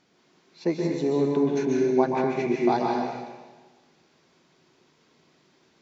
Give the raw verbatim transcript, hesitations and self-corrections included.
six zero two three one three three five.